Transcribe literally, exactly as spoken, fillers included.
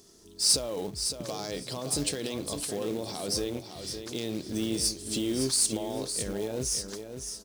So, by concentrating affordable housing in these few small areas,